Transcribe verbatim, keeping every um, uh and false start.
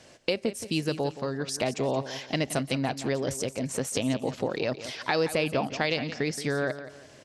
if it's feasible for your schedule and it's something that's realistic and sustainable for you. I would say don't try to increase your